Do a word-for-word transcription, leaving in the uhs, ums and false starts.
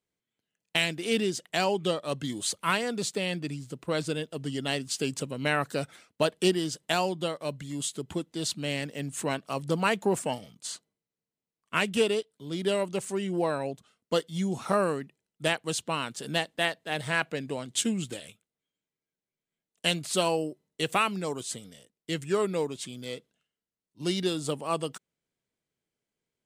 and it is elder abuse. I understand that he's the president of the United States of America, but it is elder abuse to put this man in front of the microphones. I get it, leader of the free world, but you heard that response, and that that that happened on Tuesday. And so if I'm noticing it, if you're noticing it, leaders of other